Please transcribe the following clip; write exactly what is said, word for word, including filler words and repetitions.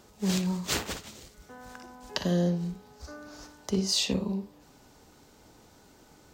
wheel, and this show